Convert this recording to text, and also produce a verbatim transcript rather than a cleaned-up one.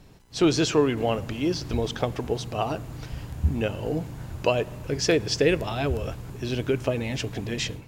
So is this where we'd want to be? Is it the most comfortable spot? No. But like I say, the state of Iowa is in a good financial condition.